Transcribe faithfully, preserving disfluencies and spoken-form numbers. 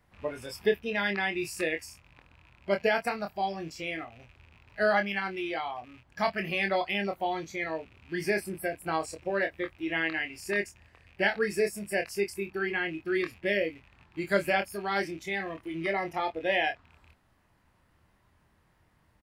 what is this, fifty-nine ninety-six, but that's on the Falling Channel, or I mean on the um, Cup and Handle and the Falling Channel resistance that's now support at fifty-nine ninety-six. That resistance at sixty-three ninety-three is big because that's the rising channel. If we can get on top of that,